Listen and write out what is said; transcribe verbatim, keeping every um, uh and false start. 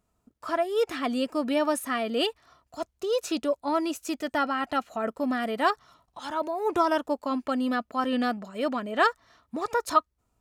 भर्खरै थालिएको व्यवसायले कति छिटो अनिश्चितताबाट फड्को मारेर अरबौँ डलरको कम्पनीमा परिणत भयो भनेर म त छक्क